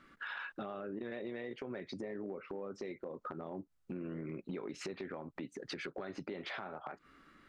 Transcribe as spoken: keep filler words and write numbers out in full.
呃，因为因为中美之间如果说这个可能嗯有一些这种比较就是关系变差的话，